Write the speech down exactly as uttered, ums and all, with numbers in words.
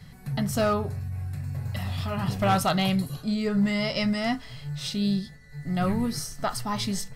And so, I don't know how to pronounce that name, Ymir, Ymir, she knows, that's why she's